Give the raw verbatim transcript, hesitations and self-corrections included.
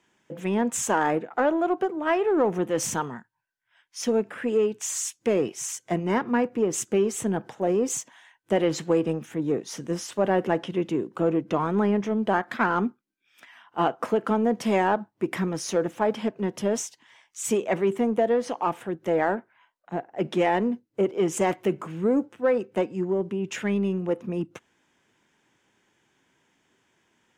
advanced side are a little bit lighter over this summer. So it creates space, and that might be a space and a place that is waiting for you. So this is what I'd like you to do. Go to dawn landrum dot com, uh, click on the tab, become a certified hypnotist, see everything that is offered there. Uh, again, it is at the group rate that you will be training with me